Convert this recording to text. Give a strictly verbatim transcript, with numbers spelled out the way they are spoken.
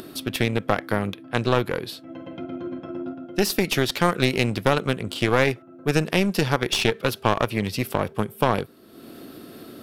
between the background and logos. This feature is currently in development and Q A, with an aim to have it ship as part of Unity five point five.